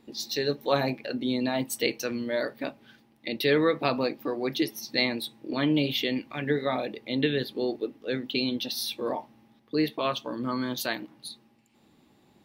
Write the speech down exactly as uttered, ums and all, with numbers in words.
to the flag of the United States of America, and to the republic for which it stands, one nation, under God, indivisible, with liberty and justice for all. Please pause for a moment of silence.